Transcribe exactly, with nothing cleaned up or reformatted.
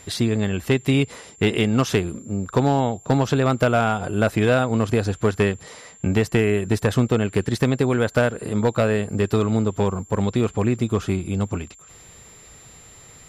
siguen en el CETI, eh, eh, no sé, ¿cómo, cómo se levanta la, la ciudad unos días después de, de, este, de este asunto en el que tristemente vuelve a estar en boca de, de todo el mundo por, por motivos políticos y, y no políticos?